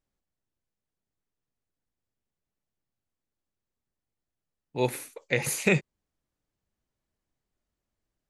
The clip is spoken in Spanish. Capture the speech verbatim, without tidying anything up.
Uf, ese.